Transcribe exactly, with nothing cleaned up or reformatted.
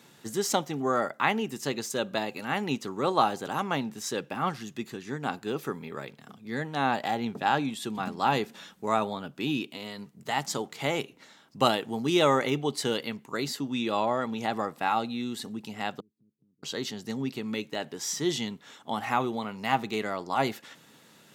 Is this something where I need to take a step back and I need to realize that I might need to set boundaries because you're not good for me right now. You're not adding value to my life where I want to be, and that's okay. But when we are able to embrace who we are and we have our values and we can have those conversations, then we can make that decision on how we want to navigate our life.